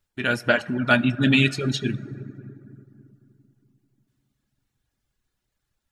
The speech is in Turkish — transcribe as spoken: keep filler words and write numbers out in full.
Biraz belki buradan izlemeye çalışırım.